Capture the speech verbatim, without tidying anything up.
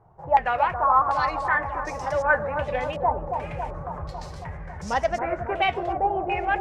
यह दावा कहा हमारी सांस्कृतिक धरोहर जीवित रहनी चाहिए। मध्य प्रदेश के बैतूल में